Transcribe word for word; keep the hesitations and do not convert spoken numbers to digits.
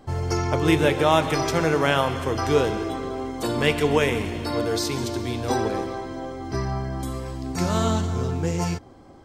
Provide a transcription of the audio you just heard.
I believe that God can turn it around for good and make a way where there seems to be no way. God will make